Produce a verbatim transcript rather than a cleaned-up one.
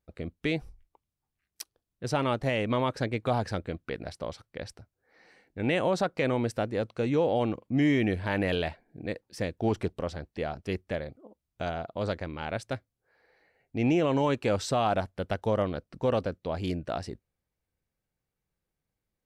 kymppiä ja sanoo, että hei, mä maksankin kahdeksankymmentä näistä osakkeesta. No ne osakkeenomistajat, jotka jo on myynyt hänelle ne, se kuusikymmentä prosenttia Twitterin ää, osakemäärästä, niin niillä on oikeus saada tätä korotettua hintaa sit